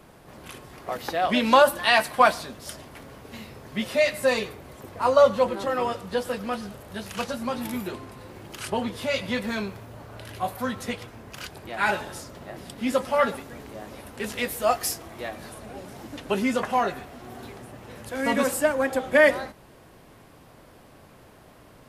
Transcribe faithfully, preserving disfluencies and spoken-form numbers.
Ourselves. We must ask questions. We can't say, I love Joe Paterno just as much as just, but just as much as you do. But we can't give him a free ticket yes. out of this. Yes. He's a part of it. Yes. It's, it sucks. Yes. But he's a part of it. Tony so Dorsett went to pay.